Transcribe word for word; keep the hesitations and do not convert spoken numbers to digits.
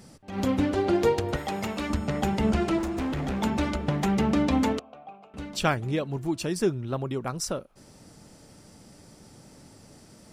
Trải nghiệm một vụ cháy rừng là một điều đáng sợ.